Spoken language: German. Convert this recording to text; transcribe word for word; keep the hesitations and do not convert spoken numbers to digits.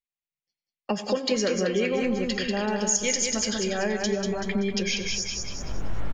Aufgrund dieser Überlegung wird klar, dass jedes Material diamagnetisch ist.